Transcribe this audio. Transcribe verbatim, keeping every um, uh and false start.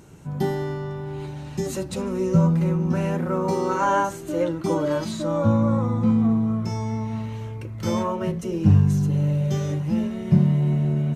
Se te olvidó que me robaste el corazón que prometiste.